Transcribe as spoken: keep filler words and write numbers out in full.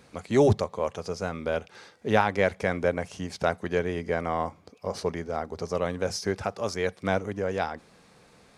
jót akartat az ember. Jágerkendernek hívták ugye régen a, a szolidágot, az aranyveszőt, hát azért, mert ugye a jág